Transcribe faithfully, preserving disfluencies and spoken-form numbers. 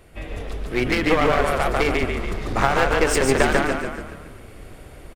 विधि द्वारा स्थापित भारत के संविधान